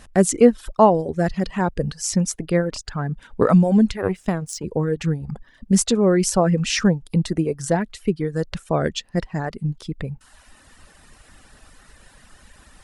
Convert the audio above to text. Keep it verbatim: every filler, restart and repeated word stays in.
as if all that had happened since the garret time were a momentary fancy or a dream. Mister Lorry saw him shrink into the exact figure that Defarge had had in keeping.